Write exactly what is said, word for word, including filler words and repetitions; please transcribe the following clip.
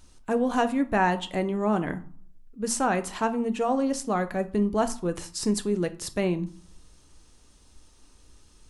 I will have your badge and your honor. Besides, having the jolliest lark I've been blessed with since we licked Spain."